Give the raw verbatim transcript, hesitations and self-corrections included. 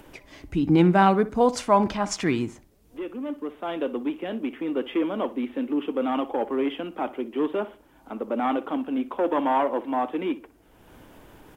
Pete Nimval reports from Castries. The agreement was signed at the weekend between the chairman of the Saint Lucia Banana Corporation, Patrick Joseph, and the banana company Cobamar of Martinique.